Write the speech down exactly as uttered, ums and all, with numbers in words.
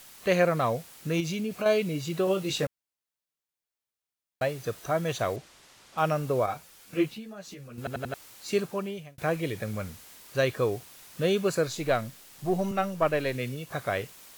तेहरानाव नैजि निफ्राय नैजिद' दिसेम्बर जोबथा मेचआव आनन्दआ ब्रैथि मासि मोनना शिरभनि हेंथा गेलेदोंमोन, जायखौ नै बोसोर सिगां बुहुमनां बादायलायनायनि थाखाय